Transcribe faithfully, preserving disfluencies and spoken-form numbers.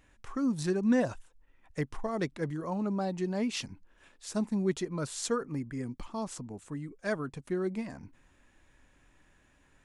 proves it a myth, a product of your own imagination, something which it must certainly be impossible for you ever to fear again.